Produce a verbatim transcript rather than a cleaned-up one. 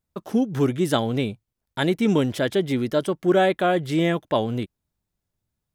खूब भुरगीं जावुंदी, आनी तीं मनशाच्या जिविताचो पुराय काळ जियेवंक पावुंदी.